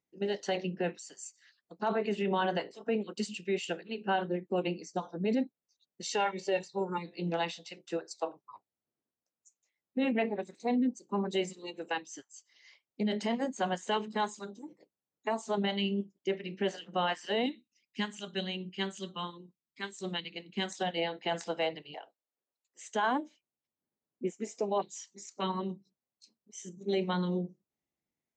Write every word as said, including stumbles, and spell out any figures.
minute-taking purposes. The public is reminded that copying or distribution of any part of the recording is not permitted. The show reserves all right in relationship to its copyright. Clear record of attendance, apologies and leave of absence. In attendance are myself, Councillor Cook, Councillor Manning, Deputy President via Zoom, Councillor Billing, Councillor Bong, Councillor Madigan, Councillor O'Neill, Councillor Vandermeer. The staff is Mister Watts, Miss Farm, Missus Billy Munnell,